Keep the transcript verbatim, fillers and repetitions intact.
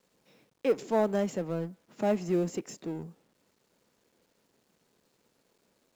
eight four nine seven five zero six two